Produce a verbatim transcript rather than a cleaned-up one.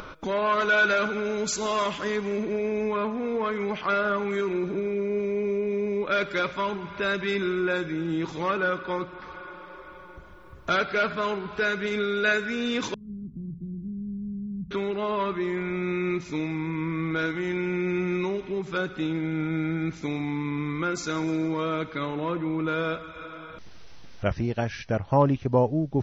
قال له صاحبه وهو يحاوره أكفرت بالذي خلقك أكفرت بالذي خلقك من تراب ثم من نطفة ثم سواك رجلا. رفیقش در حالی که با او گفت